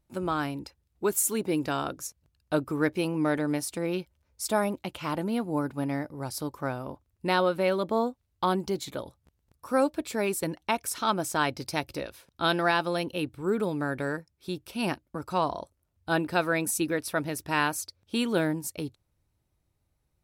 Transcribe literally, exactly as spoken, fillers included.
The Mind with Sleeping Dogs, a gripping murder mystery starring Academy Award winner Russell Crowe. Now available on digital. Crowe portrays an ex-homicide detective unraveling a brutal murder he can't recall. Uncovering secrets from his past, he learns a